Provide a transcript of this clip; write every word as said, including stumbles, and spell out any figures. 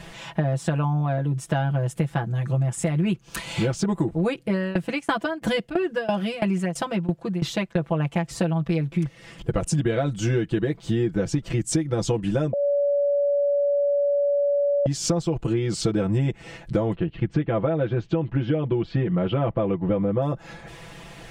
euh, selon euh, l'auditeur euh, Stéphane. Un gros merci à lui. Merci beaucoup. Oui, euh, Félix-Antoine, très peu de réalisations, mais beaucoup d'échecs là, pour la C A Q selon le P L Q. Le Parti libéral du Québec qui est assez critique dans son bilan. Sans surprise, ce dernier, donc, critique envers la gestion de plusieurs dossiers majeurs par le gouvernement.